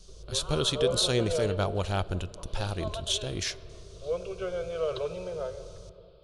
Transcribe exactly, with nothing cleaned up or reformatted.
I suppose he didn't say anything about what happened at the Paddington station.